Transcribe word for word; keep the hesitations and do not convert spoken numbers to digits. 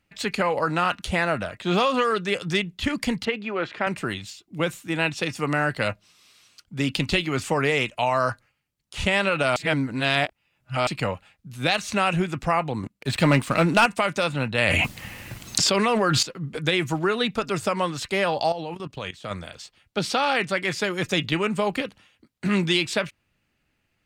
Mexico or not Canada? Because those are the, the two contiguous countries with the United States of America. The contiguous forty-eight are Canada and Mexico. That's not who the problem is coming from. Not five thousand a day. So in other words, they've really put their thumb on the scale all over the place on this. Besides, like I say, if they do invoke it, the exception